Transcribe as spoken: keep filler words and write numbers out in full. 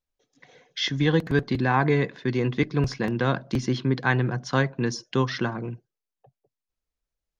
Schwierig wird die Lage für die Entwicklungsländer, die sich mit einem Erzeugnis durchschlagen.